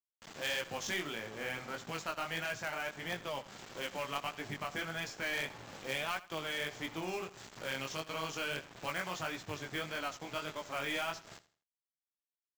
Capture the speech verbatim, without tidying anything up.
eh, posible. En respuesta también a ese agradecimiento eh, por la participación en este eh, acto de Fitur, eh, nosotros eh, ponemos a disposición de las juntas de cofradías